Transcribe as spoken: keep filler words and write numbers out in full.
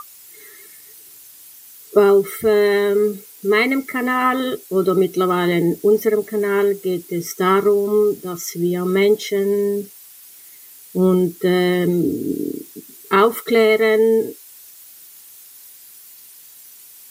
Auf ähm, meinem Kanal oder mittlerweile in unserem Kanal geht es darum, dass wir Menschen und ähm, aufklären